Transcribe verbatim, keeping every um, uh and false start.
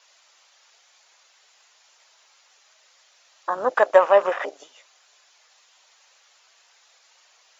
А ну-ка давай выходи.